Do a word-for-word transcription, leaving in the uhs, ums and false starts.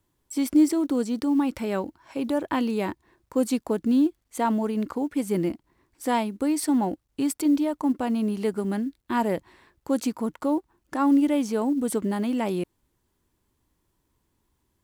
जिस्निजौ द'जिद' मायथाइयाव, हैदर आलीआ क'झिक'डनि जाम'रिनखौ फेजेनो, जाय बै समाव ईस्ट इन्डिया कम्पानीनि लोगोमोन आरो क'झिक'डखौ गावनि रायजोआव बोजबनानै लायो।